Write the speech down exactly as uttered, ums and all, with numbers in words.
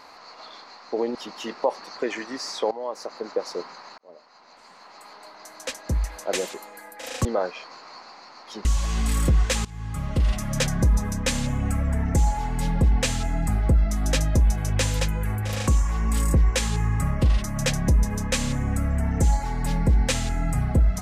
pour une qui, qui porte préjudice sûrement à certaines personnes. Voilà. À bientôt. Image. Qui